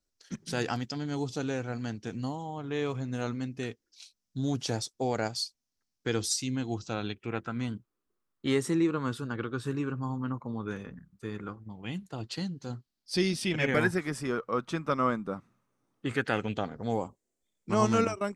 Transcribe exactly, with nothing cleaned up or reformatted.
O sea, a mí también me gusta leer realmente. No leo generalmente muchas horas, pero sí me gusta la lectura también. Y ese libro me suena, creo que ese libro es más o menos como de, de los noventa ochenta Sí, sí, me creo. parece que sí, ochenta noventa. ¿Y qué tal? Contame, ¿cómo va? Más o No, no lo menos. arranqué